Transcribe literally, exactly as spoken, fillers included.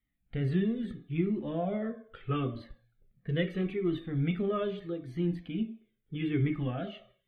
Tezuz, you are clubs. The next entry was from Mikolaj Legzinski, user Mikolaj.